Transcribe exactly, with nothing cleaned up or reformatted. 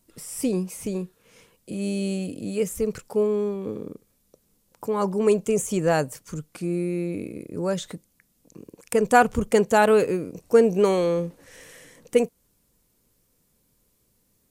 sim, sim. E, e é sempre com, com alguma intensidade, porque eu acho que cantar por cantar, eh, quando não. Tem